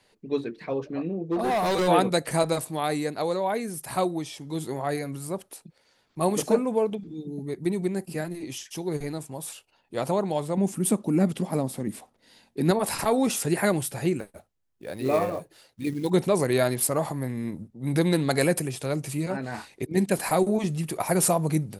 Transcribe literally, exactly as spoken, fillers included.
جزء بتحوش منه وجزء اه، او بتحط لو فايدة. عندك هدف معين، او لو عايز تحوش جزء معين بالظبط. ما هو مش بس كله برضو. بيني وبينك يعني الشغل هنا في مصر يعتبر معظمه فلوسك كلها بتروح على مصاريفك، انما تحوش فدي حاجة مستحيلة. يعني لا، آه، دي من وجهة نظري يعني بصراحة، من من ضمن المجالات اللي اشتغلت فيها، انا ان انت تحوش دي بتبقى حاجة صعبة جدا.